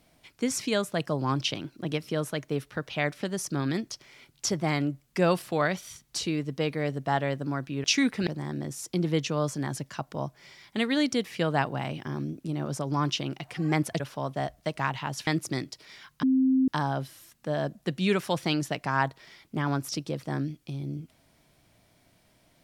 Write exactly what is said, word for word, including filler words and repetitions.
This feels like a launching. Like it feels like they've prepared for this moment to then go forth to the bigger, the better, the more beautiful, true commitment for them as individuals and as a couple. And it really did feel that way. Um, you know, it was a launching, a commencement beautiful that, that God has commencement um, of the the beautiful things that God now wants to give them in